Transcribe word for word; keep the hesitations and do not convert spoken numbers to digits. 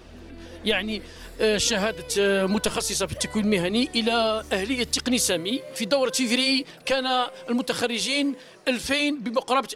يعني شهادة متخصصة في التكوين المهني إلى أهلية تقني سامي. في دورة فيفري كان المتخرجين ألفين بمقاربة